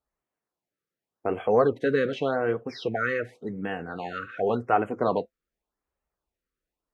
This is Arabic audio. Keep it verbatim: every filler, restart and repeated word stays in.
فالحوار ابتدى يا باشا يخش معايا في ادمان. انا حاولت على فكره